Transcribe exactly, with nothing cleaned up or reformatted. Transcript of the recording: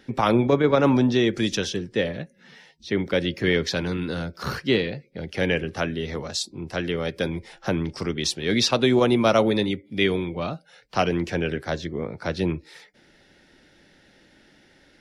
방법에 관한 문제에 부딪혔을 때 지금까지 교회 역사는 크게 견해를 달리해왔, 달리해왔던 한 그룹이 있습니다. 여기 사도 요한이 말하고 있는 이 내용과 다른 견해를 가지고 가진